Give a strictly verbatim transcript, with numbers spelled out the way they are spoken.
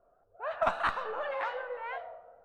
รู้แล้วรู้แล้ว